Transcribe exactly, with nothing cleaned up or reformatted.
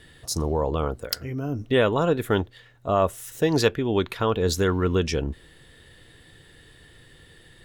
in the world, aren't there? Amen. Yeah, a lot of different uh, things that people would count as their religion.